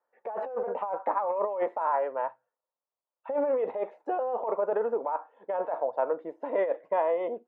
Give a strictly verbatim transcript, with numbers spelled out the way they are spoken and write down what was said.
การที่มันเป็นทากาวแล้วโรยทรายไหมให้มันมี texture คนเขาจะได้รู้สึกว่างานแต่งของฉันมันพิเศษไง